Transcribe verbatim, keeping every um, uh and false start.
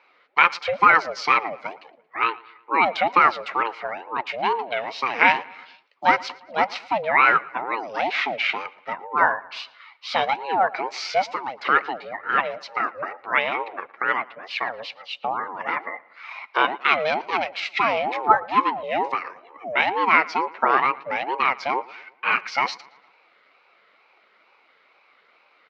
That's two thousand seven thinking, right? We're in two thousand twenty-three. What you need to do is say, hey, let's, let's figure out a relationship that works. So that you are consistently talking to your audience about my brand, my product, my service, my store, whatever. Um, and then in exchange, we're giving you value. Maybe that's in product, maybe that's in access to